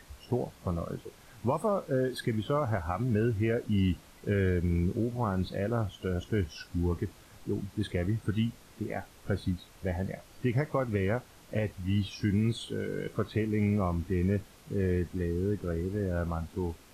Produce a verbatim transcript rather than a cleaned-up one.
Stor fornøjelse. Hvorfor øh, skal vi så have ham med her i øh, operaens allerstørste skurke? Jo, det skal vi, fordi det er præcis, hvad han er. Det kan godt være, at vi synes, øh, fortællingen om denne øh, glade greve af Manto